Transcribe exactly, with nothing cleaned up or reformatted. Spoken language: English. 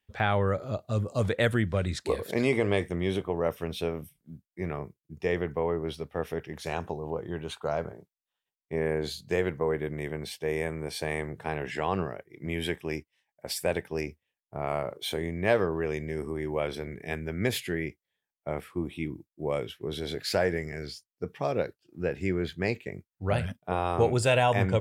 power of, of everybody's gift. Well, and you can make the musical reference of, you know, David Bowie was the perfect example of what you're describing. Is David Bowie didn't even stay in the same kind of genre musically, aesthetically. Uh, so you never really knew who he was. And, and the mystery of who he was was as exciting as the product that he was making. Right. Um, what was that album cover